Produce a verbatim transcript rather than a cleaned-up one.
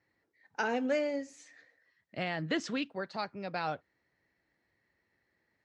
I'm Liz. And this week we're talking about